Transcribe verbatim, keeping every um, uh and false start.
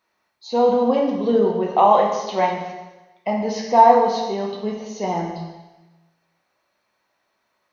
So the wind blew with all its strength, and the sky was filled with sand.